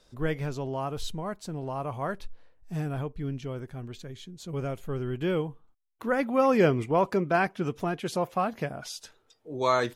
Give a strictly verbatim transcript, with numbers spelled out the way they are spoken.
Greg has a lot of smarts and a lot of heart, and I hope you enjoy the conversation. So without further ado, Greg Williams, welcome back to the Plant Yourself podcast. Why,